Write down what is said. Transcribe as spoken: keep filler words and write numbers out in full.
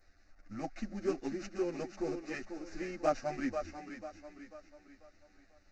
লক্ষ্মী পুজোর অভিষ্ট লক্ষ্য হচ্ছে শ্রী বা সমৃদ্ধি।